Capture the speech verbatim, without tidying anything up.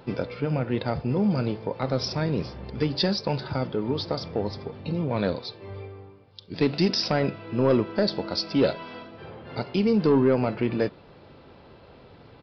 that Real Madrid have no money for other signings. They just don't have the roster spots for anyone else. They did sign Noel Lopez for Castilla, but even though Real Madrid let